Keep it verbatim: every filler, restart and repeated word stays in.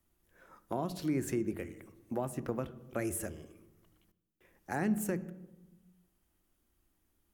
ஆஸ்திரேலிய செய்திகள் வாசிப்பவர் ரைசல். ஆன்சக்